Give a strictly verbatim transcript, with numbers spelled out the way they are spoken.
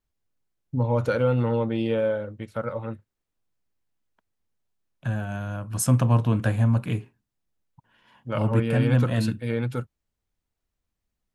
ما هو تقريبا ما هو بي... بيفرقوا هنا. آه بس انت برضو انت يهمك ايه؟ لا، هو هو هي هي بيتكلم نتورك ال... هي نتورك